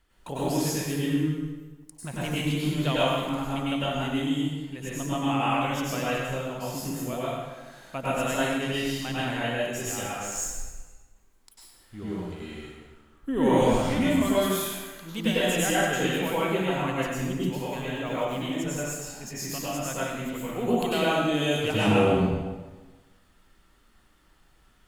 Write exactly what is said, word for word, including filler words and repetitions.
große Film, nachdem die Kinder auch mit der Pandemie, lässt man Mama und so weiter außen vor, war das eigentlich mein Highlight des Jahres. Jo, okay. Jo, jedenfalls wieder eine sehr aktuelle Folge. Wir haben heute Mittwoch, wenn wir auch nehmen, das heißt, es ist Donnerstag, die Folge hochgeladen wird. Ja.